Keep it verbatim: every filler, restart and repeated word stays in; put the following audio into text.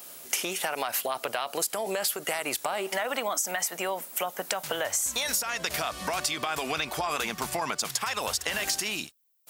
Teeth out of my Flopodopoulos. Don't mess with Daddy's bite. Nobody wants to mess with your Flopodopoulos. Inside the Cup, brought to you by the winning quality and performance of Titleist N X T.